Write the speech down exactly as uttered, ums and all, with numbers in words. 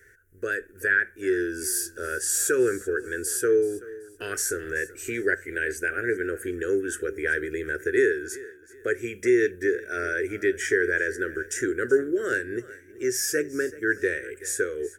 But that is uh, so important and so awesome that he recognized that. I don't even know if he knows what the Ivy Lee method is, but he did uh, he did share that as number two. Number one is segment your day. So